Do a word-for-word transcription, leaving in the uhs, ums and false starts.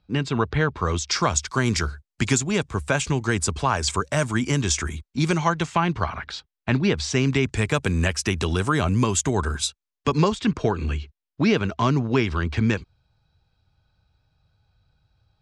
Maintenance and repair pros trust Grainger because we have professional-grade supplies for every industry, even hard-to-find products. And we have same-day pickup and next-day delivery on most orders. But most importantly, we have an unwavering commitment